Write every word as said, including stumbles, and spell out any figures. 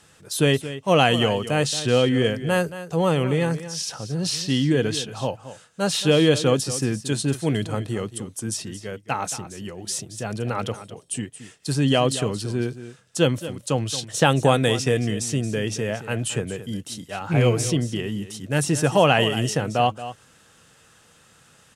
所以后来有在十二月，那同晚有恋爱好像是十一月的时候，那十二月的时候其实就是妇女团体有组织起一个大型的游行，这样就拿着火炬，就是要求就是政府重视相关的一些女性的一些安全的议题啊，还有性别议题。那其实后来也影响到